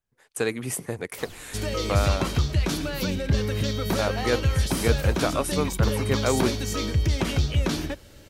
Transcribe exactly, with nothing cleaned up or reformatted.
تلاقيه بسنانك. ف لا بجد بجد انت اصلا انا فاكر اول